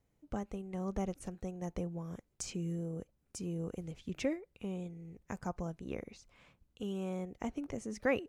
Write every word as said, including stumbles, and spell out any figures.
but they know that it's something that they want to do in the future in a couple of years. And I think this is great.